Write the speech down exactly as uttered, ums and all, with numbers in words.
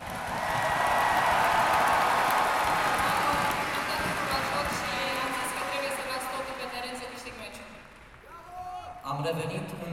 Am revenit în